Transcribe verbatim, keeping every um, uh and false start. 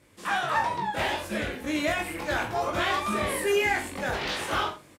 Fiesta! Siesta!